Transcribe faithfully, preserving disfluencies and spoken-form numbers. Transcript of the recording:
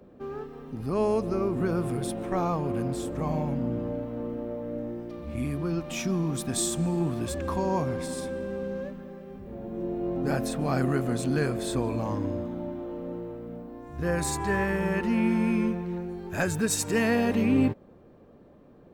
Though the river's proud and strong, he will choose the smoothest course. That's why rivers live so long. They're steady as the steady